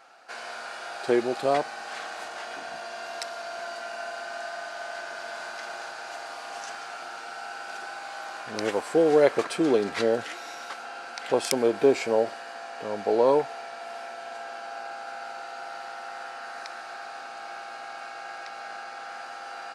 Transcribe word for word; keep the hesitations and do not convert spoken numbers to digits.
tabletop. We have a full rack of tooling here, plus some additional down below.